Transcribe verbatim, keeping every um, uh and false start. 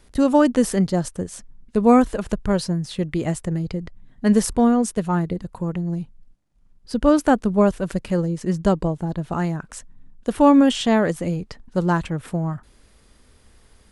To avoid this injustice, the worth of the persons should be estimated, and the spoils divided accordingly. Suppose that the worth of Achilles is double that of Ajax. The former's share is eight, the latter four.